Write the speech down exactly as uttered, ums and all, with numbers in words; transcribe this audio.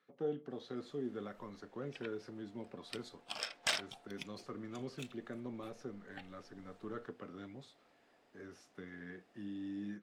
parte del proceso y de la consecuencia de ese mismo proceso. Este, nos terminamos implicando más en, en la asignatura que perdemos, este, y